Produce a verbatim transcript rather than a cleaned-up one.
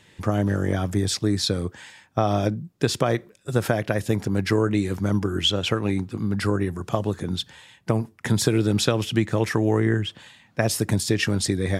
primary, obviously. So uh, despite the fact I think the majority of members, uh, certainly the majority of Republicans, don't consider themselves to be culture warriors, that's the constituency they have.